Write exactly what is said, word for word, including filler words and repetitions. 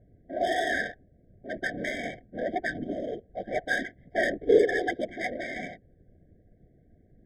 มันตั้งแม่มือจะตั้งทีโอเคปะเดินทีแล้วมาคิดแทนแม่